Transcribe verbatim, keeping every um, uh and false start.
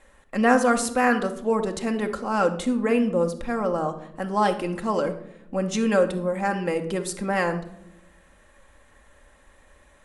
And as our span doth thwart a tender cloud, two rainbows parallel and like in colour, when Juno to her handmaid gives command,